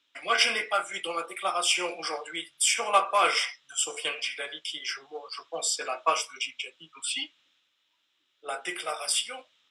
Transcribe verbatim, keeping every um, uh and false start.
Moi, je n'ai pas vu dans la déclaration aujourd'hui, sur la page de Sofiane Djilali, qui je, je pense c'est la page de Djilali aussi, la déclaration